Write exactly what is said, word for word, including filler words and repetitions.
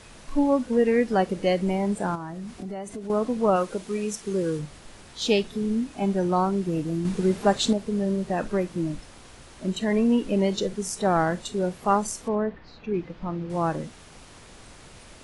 Pool glittered like a dead man's eye, and as the world awoke, a breeze blew, shaking and elongating the reflection of the moon without breaking it, and turning the image of the star to a phosphoric streak upon the water.